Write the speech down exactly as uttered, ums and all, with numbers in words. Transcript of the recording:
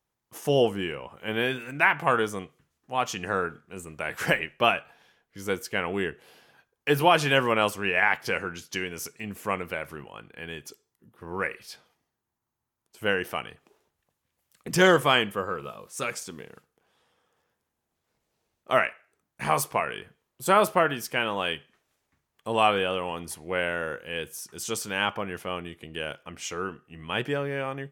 full view. And, it, and that part isn't, watching her isn't that great, but because that's kind of weird. It's watching everyone else react to her just doing this in front of everyone. And it's great. It's very funny. Terrifying for her, though. Sucks to mirror. All right. House Party. So House Party is kind of like a lot of the other ones where it's it's just an app on your phone you can get. I'm sure you might be able to get it on your